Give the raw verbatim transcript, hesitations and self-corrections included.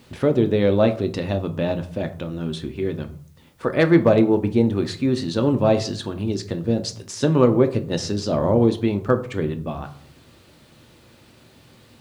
Further, they are likely to have a bad effect on those who hear them. For everybody will begin to excuse his own vices when he is convinced that similar wickednesses are always being perpetrated by